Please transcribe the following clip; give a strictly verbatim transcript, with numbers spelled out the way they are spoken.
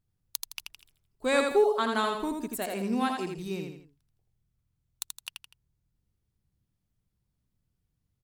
Kwaku Ananko kita enua ebien.